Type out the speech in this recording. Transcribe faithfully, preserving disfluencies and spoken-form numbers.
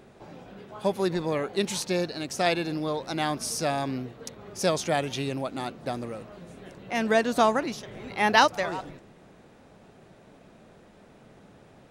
Hopefully people are interested and excited, and we'll announce um, sales strategy and whatnot down the road. And Red is already shipping and out there. Oh, yeah.